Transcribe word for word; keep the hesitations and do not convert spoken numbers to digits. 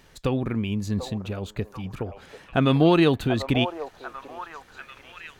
still remains in St Giles Cathedral, a memorial to his great